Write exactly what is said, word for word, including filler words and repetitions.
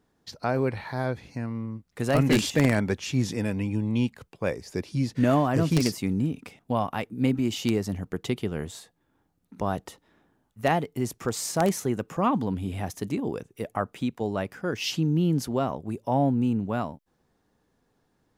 I would have him understand that she's in a unique place, that he's... No, I don't think it's unique. Well, I, maybe she is in her particulars, but that is precisely the problem he has to deal with. It, are people like her? She means well. We all mean well.